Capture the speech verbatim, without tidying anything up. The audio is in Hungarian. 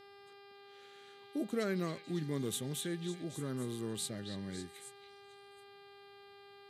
Ukrajna úgymond a szomszédjuk, Ukrajna az az ország, amelyik